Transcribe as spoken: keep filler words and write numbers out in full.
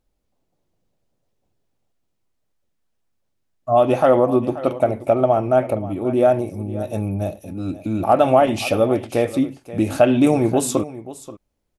اه، دي حاجة برضو الدكتور كان اتكلم عنها. كان بيقول يعني ان ان ال- عدم وعي الشباب الكافي بيخليهم يبصوا